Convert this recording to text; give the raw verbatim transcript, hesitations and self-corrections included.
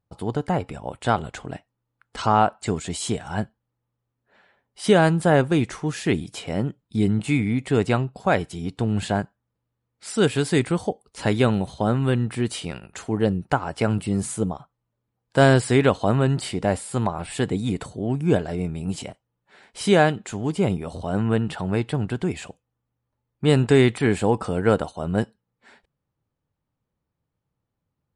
族的代表站了出来，他就是谢安。谢安在未出仕以前隐居于浙江会稽东山，四十岁之后才应桓温之请出任大将军司马。但随着桓温取代司马氏的意图越来越明显，谢安逐渐与桓温成为政治对手。面对炙手可热的桓温，